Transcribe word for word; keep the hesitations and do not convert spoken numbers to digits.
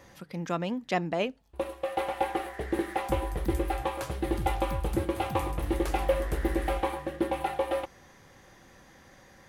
African drumming, djembe.